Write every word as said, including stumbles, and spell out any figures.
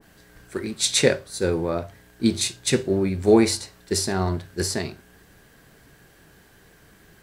for each chip, so uh, each chip will be voiced to sound the same.